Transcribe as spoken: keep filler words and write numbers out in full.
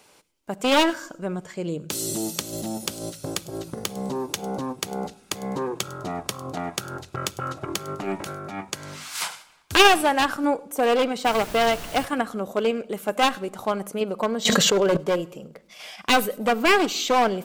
פתיח ומתחילים. אז אנחנו צוללים ישר לפרק, איך אנחנו יכולים לפתח ביטחון עצמי בכל מה שקשור לדייטינג. אז דבר ראשון,